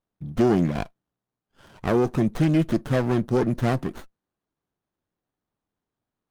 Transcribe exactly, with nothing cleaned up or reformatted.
doing that. I will continue to cover important topics.